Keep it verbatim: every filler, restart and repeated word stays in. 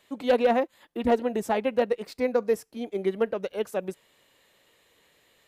किया गया है, it has been decided that the extent of the scheme engagement of the ex service